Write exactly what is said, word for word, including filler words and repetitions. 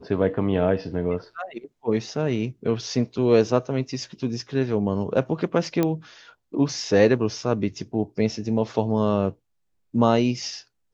Você vai caminhar esses negócios. Aí, pô, isso aí. Eu sinto exatamente isso que tu descreveu, mano. É porque parece que o, o cérebro, sabe, tipo, pensa de uma forma mais